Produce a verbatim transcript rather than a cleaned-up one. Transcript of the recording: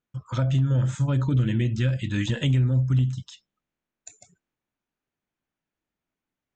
Rapidement un fort écho dans les médias et devient également politique.